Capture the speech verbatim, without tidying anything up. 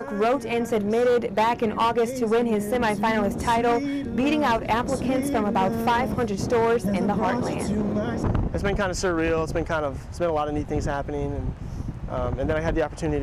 Wrote and submitted back in August to win his semifinalist title, beating out applicants from about five hundred stores in the heartland. It's been kind of surreal. It's been kind of, it's been a lot of neat things happening, and, um, and then I had the opportunity